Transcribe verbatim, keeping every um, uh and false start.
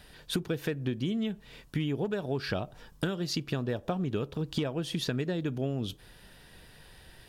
sous-préfète de Digne, puis Robert Rochat, un récipiendaire parmi d'autres qui a reçu sa médaille de bronze.